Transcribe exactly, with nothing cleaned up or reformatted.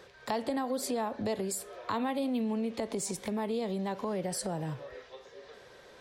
Kalte nagusia, berriz, amaren immunitate sistemari egindako erasoa da.